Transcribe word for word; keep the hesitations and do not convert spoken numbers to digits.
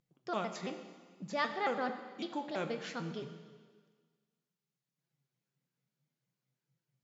তো আছে জাগরণ ইকো ক্লাবের সঙ্গে।